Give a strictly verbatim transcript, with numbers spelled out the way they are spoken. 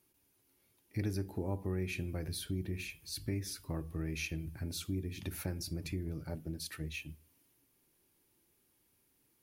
It is a cooperation by the Swedish Space Corporation and Swedish Defence Materiel Administration.